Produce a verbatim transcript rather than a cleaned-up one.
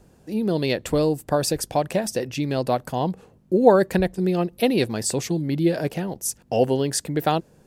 email me at twelve parsecs podcast at gmail dot com or connect with me on any of my social media accounts. All the links can be found